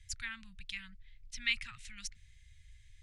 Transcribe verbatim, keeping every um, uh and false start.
scramble began to make up for lost